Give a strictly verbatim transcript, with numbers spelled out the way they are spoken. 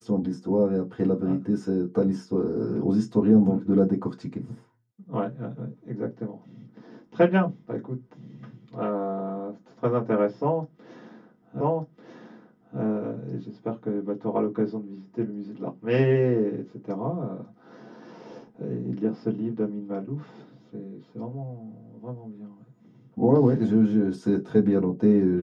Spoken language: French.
de l'histoire et après la Ouais, vérité, c'est à l'histo- euh, aux historiens donc de la décortiquer. ouais, ouais, ouais, exactement. Très bien. Bah, écoute, euh, c'était très intéressant. Euh, et j'espère que bah, tu auras l'occasion de visiter le musée de l'armée, et cetera euh, et de lire ce livre d'Amin Malouf. C'est c'est vraiment, vraiment bien. Ouais, ouais, je- je- c'est très bien noté.